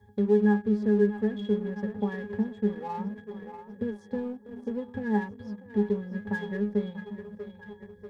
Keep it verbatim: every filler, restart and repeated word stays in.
It would not be so refreshing as a quiet country walk, but still it would perhaps be doing a kinder thing.